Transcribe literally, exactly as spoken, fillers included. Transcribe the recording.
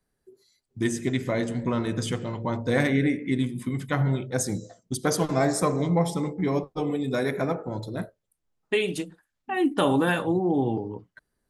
Desse que ele faz de um planeta chocando com a Terra, e ele, ele, o filme fica ruim. Assim, os personagens só vão mostrando o pior da humanidade a cada ponto, né? Entende? É, então, né? O...